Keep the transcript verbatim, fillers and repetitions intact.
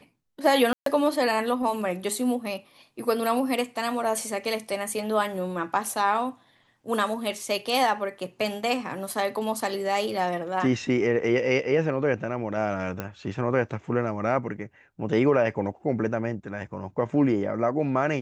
O sea, yo no sé cómo serán los hombres, yo soy mujer y cuando una mujer está enamorada, si sabe que le estén haciendo daño, me ha pasado, una mujer se queda porque es pendeja, no sabe cómo salir de ahí, la Sí, verdad. sí, e- ella, ella, ella se nota que está enamorada, la verdad. Sí, se nota que está full enamorada porque, como te digo, la desconozco completamente, la desconozco a full y ella habla con manes